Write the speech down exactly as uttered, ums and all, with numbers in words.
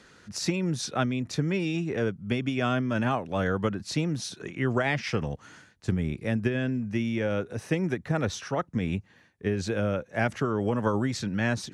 It seems, I mean, to me, uh, maybe I'm an outlier, but it seems irrational to me. And then the uh, thing that kind of struck me is uh, after one of our recent mass